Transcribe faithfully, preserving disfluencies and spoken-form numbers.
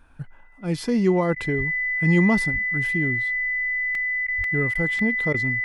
I say you are too, and you mustn't refuse. Your affectionate cousin,